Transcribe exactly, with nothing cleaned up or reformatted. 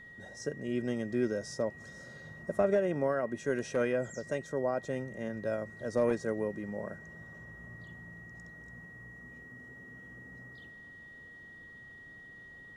sit in the evening and do this. So if I've got any more, I'll be sure to show you. But thanks for watching, and uh, as always, there will be more.